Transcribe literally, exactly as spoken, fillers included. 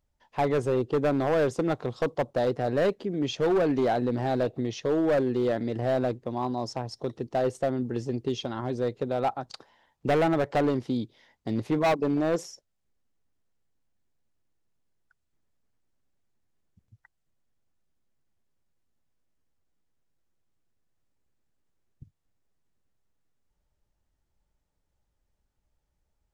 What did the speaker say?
حاجة زي كده ان هو يرسم لك الخطة بتاعتها، لكن مش هو اللي يعلمها لك، مش هو اللي يعملها لك. بمعنى اصح إذا كنت انت عايز تعمل برزنتيشن او حاجة زي كده، لا. ده اللي انا بتكلم فيه، ان في بعض الناس.